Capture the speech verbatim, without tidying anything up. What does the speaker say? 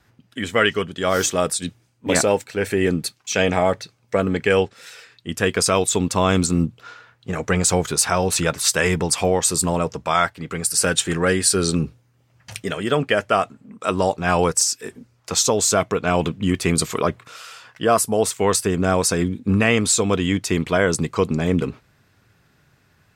he was very good with the Irish lads. Myself, yeah. Cliffy and Shane Hart, Brendan McGill. He'd take us out sometimes and, you know, bring us over to his house. He had stables, horses and all out the back, and he'd bring us to Sedgefield races. And, you know, you don't get that a lot now. It's it, they're so separate now, the U teams. Are like, you ask most first team now, say, name some of the U team players, and he couldn't name them.